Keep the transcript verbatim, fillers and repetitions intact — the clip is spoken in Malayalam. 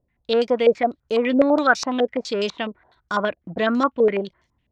ഏകദേശം എഴുന്നൂറ് വർഷങ്ങൾക്ക് ശേഷം അവർ ബ്രഹ്മപൂരിൽ